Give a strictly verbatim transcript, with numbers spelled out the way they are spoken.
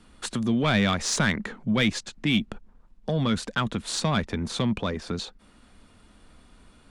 Most of the way I sank waist deep, almost out of sight in some places.